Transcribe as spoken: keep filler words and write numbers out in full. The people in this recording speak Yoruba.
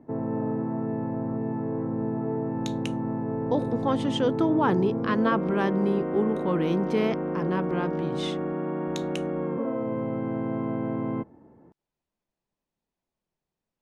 Òkun kan ṣoṣo tó wà ní Anambra ní orúkọ rẹ̀ ń jẹ́ Anambra Beach.